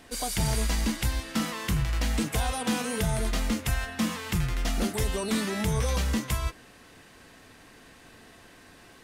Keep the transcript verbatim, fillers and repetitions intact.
El pasado, en cada madrugada, no encuentro ningún modo